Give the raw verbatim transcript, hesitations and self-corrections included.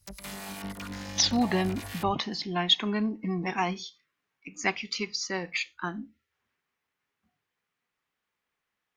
Zudem bot es Leistungen im Bereich Executive Search an.